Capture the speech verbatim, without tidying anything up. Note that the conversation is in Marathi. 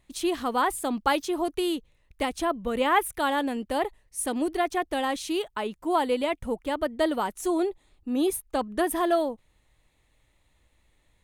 ची हवा संपायची होती, त्याच्या बऱ्याच काळानंतर समुद्राच्या तळाशी ऐकू आलेल्या ठोक्याबद्दल वाचून मी स्तब्ध झालो.